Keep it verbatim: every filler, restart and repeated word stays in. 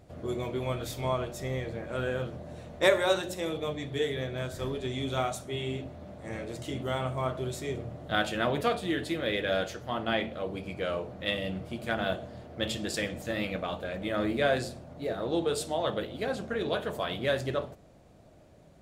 We're gonna be one of the smaller teams, and other, every other team is gonna be bigger than us. So we just use our speed and just keep grinding hard through the season. Gotcha. Now we talked to your teammate uh, Tre'Quan Knight a week ago, and he kind of mentioned the same thing about that. You know, you guys, yeah, a little bit smaller, but you guys are pretty electrifying. You guys get up